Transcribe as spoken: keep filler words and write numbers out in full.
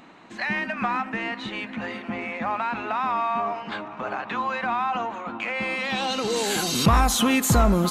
And in my bed she played me all night long, but I do it all over again. Whoa. My sweet summer